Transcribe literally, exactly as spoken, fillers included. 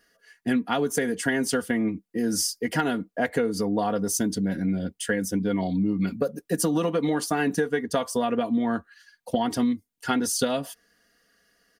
And I would say that transurfing is, it kind of echoes a lot of the sentiment in the transcendental movement, but it's a little bit more scientific. It talks a lot about more quantum kind of stuff.